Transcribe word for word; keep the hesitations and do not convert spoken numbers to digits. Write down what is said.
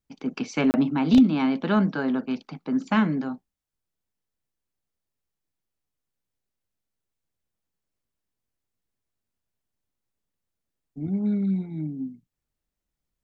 este, que sea la misma línea de pronto de lo que estés pensando. Mm.